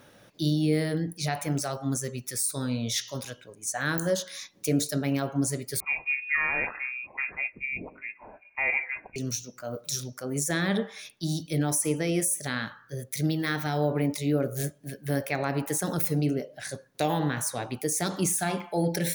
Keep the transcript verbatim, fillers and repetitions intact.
E uh, já temos algumas habitações contratualizadas, temos também algumas habitações deslocalizar, e a nossa ideia será, terminada a obra interior de, de, daquela habitação, a família retoma a sua habitação e sai outra